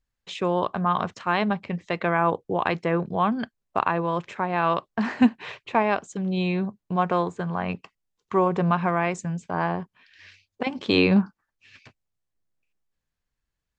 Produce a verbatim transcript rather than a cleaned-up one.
short amount of time I can figure out what I don't want, but I will try out try out some new models and like broaden my horizons there. Thank you.